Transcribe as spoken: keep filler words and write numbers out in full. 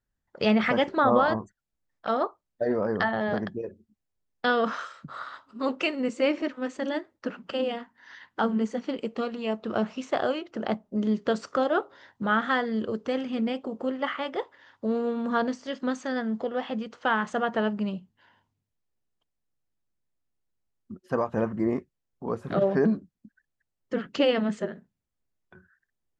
يعني حاجات مع اه بعض. اه. اه. ايوه ايوه اه. بجد. آه. ممكن نسافر مثلا تركيا، او نسافر ايطاليا، بتبقى رخيصة قوي، بتبقى التذكرة معاها الاوتيل هناك وكل حاجة، وهنصرف مثلا كل واحد يدفع سبعة آلاف جنيه. سبعة آلاف جنيه واسافر اه. فين؟ تركيا مثلا.